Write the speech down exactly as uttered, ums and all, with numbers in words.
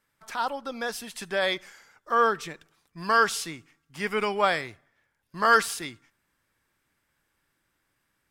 I titled the message today, Urgent, Mercy, Give It Away. Mercy.